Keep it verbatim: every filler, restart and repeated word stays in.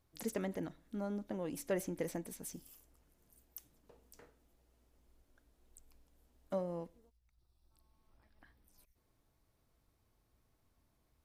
tristemente no, no, no tengo historias interesantes así. O